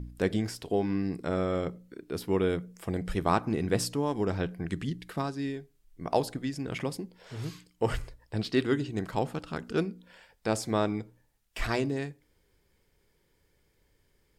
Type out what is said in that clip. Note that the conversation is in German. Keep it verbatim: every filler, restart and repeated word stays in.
Da ging es darum, äh, das wurde von einem privaten Investor, wurde halt ein Gebiet quasi ausgewiesen, erschlossen. Mhm. Und dann steht wirklich in dem Kaufvertrag drin, dass man keine